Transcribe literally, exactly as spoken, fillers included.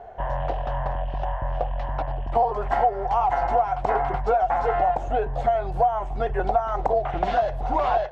Told this whole ops squad, take the best. If I spit ten rhymes, nigga, nine gon' connect.